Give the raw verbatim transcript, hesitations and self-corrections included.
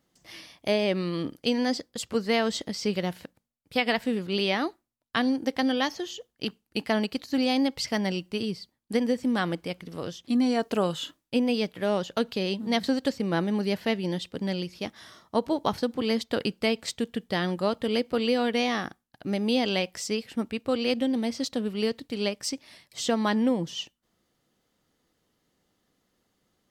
Ε, είναι ένας σπουδαίος συγγραφέας. Πια γράφει βιβλία. Αν δεν κάνω λάθος, η, η κανονική του δουλειά είναι ψυχαναλυτής. Δεν, δεν θυμάμαι τι ακριβώς. Είναι ιατρός. Είναι ιατρός, οκ. Okay. Mm. Ναι, αυτό δεν το θυμάμαι, μου διαφεύγει να σου πω την αλήθεια. Όπου αυτό που λες το it takes two to tango, το λέει πολύ ωραία με μία λέξη, χρησιμοποιεί πολύ έντονα μέσα στο βιβλίο του τη λέξη σωμανούς.